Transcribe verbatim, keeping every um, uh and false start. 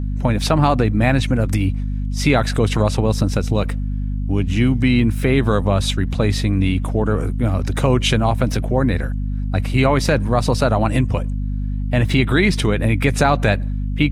point, if somehow the management of the Seahawks goes to Russell Wilson and says, look, would you be in favor of us replacing the quarter, you know, the coach and offensive coordinator? Like he always said, Russell said, I want input. And if he agrees to it and it gets out that Pete